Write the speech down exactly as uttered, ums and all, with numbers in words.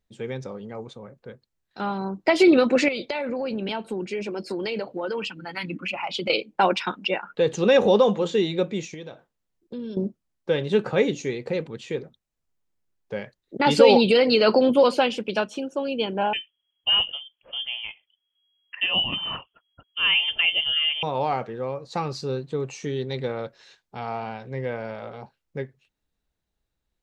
随便走应该无所谓。对，嗯、呃，但是你们不是，但是如果你们要组织什么组内的活动什么的，那你不是还是得到场这样？对，组内活动不是一个必须的。嗯，对，你是可以去，也可以不去的。对，那所以你觉得你的工作算是比较轻松一点的？偶尔，比如说上次就去那个啊、呃，那个那